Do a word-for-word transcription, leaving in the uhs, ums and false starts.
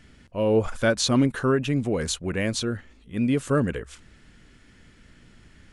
Oh, that some encouraging voice would answer in the affirmative.